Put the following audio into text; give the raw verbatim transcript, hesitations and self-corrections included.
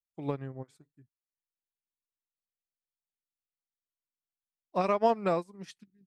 kullanıyorum oysa ki. Aramam lazım işte.